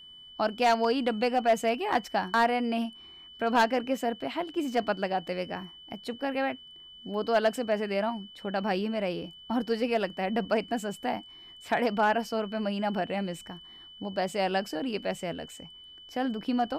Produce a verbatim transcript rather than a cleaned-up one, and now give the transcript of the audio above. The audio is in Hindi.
और क्या वही डब्बे का पैसा है क्या आज का? आर्यन ने प्रभाकर के सर पे हल्की सी चपत लगाते हुए कहा। चुप करके बैठ, वो तो अलग से पैसे दे रहा हूँ, छोटा भाई है मेरा ये। और तुझे क्या लगता है डब्बा इतना सस्ता है? साढ़े बारह सौ रुपये महीना भर रहे हैं हम इसका। वो पैसे अलग से और ये पैसे अलग से। चल दुखी मत हो,